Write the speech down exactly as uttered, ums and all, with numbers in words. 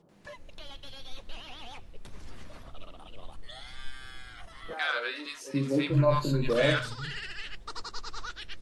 Cara, esse, esse sempre no nosso universo.